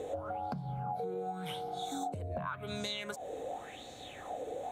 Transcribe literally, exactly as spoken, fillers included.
And I remember